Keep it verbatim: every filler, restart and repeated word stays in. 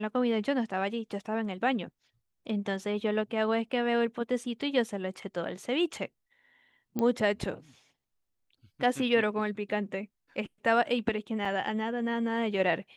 la comida, yo no estaba allí, yo estaba en el baño. Entonces yo lo que hago es que veo el potecito y yo se lo eché todo al ceviche. Muchacho, casi lloro con el picante. Estaba, ey, pero es que nada, a nada, nada, nada de llorar.